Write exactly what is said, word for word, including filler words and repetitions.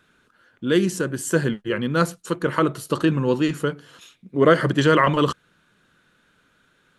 ليس بالسهل. يعني الناس بتفكر حالها تستقيل من الوظيفة ورايحة باتجاه العمل